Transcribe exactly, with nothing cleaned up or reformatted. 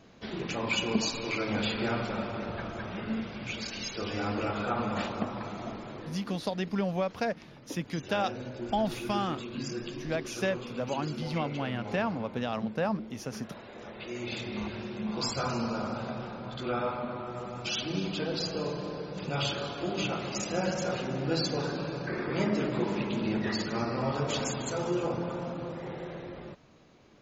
począwszy od stworzenia świata, przez historię Abrahama. Dit qu'on sort des poules et on voit après, c'est que tu as enfin, tu acceptes d'avoir une vision à moyen terme, on va pas dire à long terme, et ça c'est très... Hosanna, która brzmi często w naszych uszach i sercach i umysłach nie tylko w Wigilię Paschalną, ale przez cały rok.